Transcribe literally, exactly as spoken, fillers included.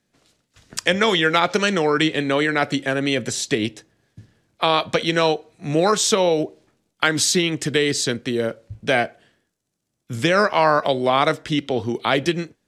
And no, you're not the minority, and no, you're not the enemy of the state. Uh, but, you know, more so I'm seeing today, Cynthia, that there are a lot of people who I didn't